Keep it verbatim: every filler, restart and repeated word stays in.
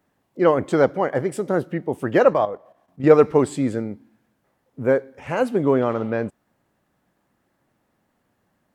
you know, and to that point, I think sometimes people forget about the other postseason that has been going on in the men's